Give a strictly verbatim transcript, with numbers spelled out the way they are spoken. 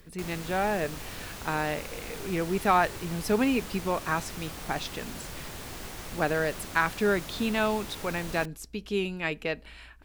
Ninja, and uh, you know, we thought, you know, so many people ask me questions, whether it's after a keynote, when I'm done speaking, I get